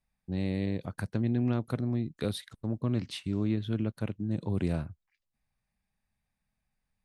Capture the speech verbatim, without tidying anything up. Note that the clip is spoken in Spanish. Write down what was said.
Eh, acá también es una carne muy, así como con el chivo y eso es la carne oreada.